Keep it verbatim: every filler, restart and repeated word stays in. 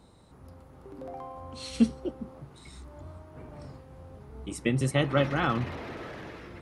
He spins his head right round.